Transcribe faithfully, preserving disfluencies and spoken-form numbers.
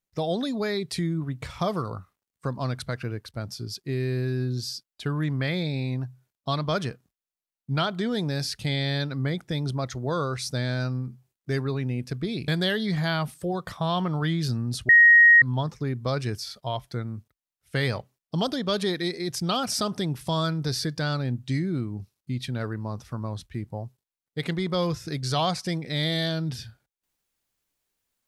The only way to recover from unexpected expenses is to remain on a budget. Not doing this can make things much worse than they really need to be. And there you have four common reasons why monthly budgets often fail. A monthly budget, it's not something fun to sit down and do each and every month for most people. It can be both exhausting and